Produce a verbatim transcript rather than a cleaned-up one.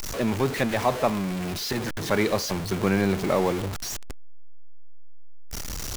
المفروض كان يحطم صدر الفريق اصلا في الجونين اللي في الاول.